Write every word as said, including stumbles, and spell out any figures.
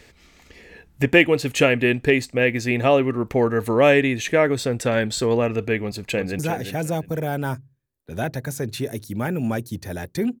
The big ones have chimed in. Paste Magazine, Hollywood Reporter, Variety, the Chicago Sun-Times, so a lot of the big ones have chimed in. Za a sha zafin rana da za ta kasance a kimanin maki talatin